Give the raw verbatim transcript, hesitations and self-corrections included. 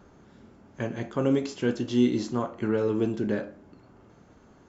An economic strategy is not irrelevant to that.